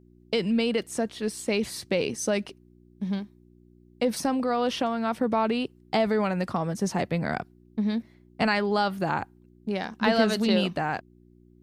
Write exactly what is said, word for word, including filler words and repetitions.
it made it such a safe space. Like, mm-hmm. if some girl is showing off her body, everyone in the comments is hyping her up. Mm-hmm. And I love that. Yeah, I love it too. Because we need that.